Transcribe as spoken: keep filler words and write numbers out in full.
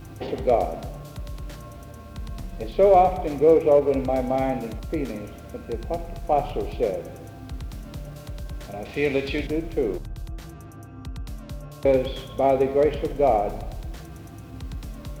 to God. It so often goes over in my mind and feelings what the Apostle said, and I feel that you do too. Because by the grace of God,